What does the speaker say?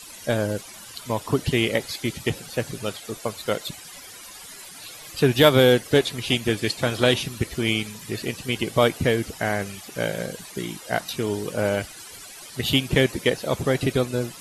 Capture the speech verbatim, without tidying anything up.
uh, more quickly execute a different set of logical constructs. So the Java virtual machine does this translation between this intermediate bytecode and uh, the actual uh, machine code that gets operated on the